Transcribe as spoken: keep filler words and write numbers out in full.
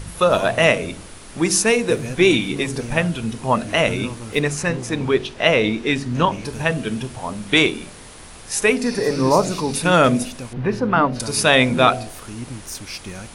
For A, we say that B is dependent upon A in a sense in which A is not dependent upon B. Stated in logical terms, this amounts to saying that